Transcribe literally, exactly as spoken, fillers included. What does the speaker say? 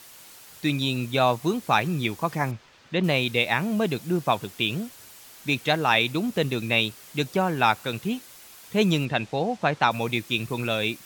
Tuy nhiên do vướng phải nhiều khó khăn, đến nay đề án mới được đưa vào thực tiễn. Việc trả lại đúng tên đường này được cho là cần thiết. Thế nhưng thành phố phải tạo mọi điều kiện thuận lợi